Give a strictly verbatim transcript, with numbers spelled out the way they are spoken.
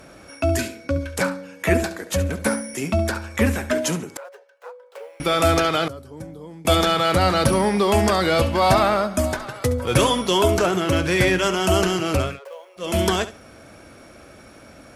Dum dum da na na de na na na na na dum dum.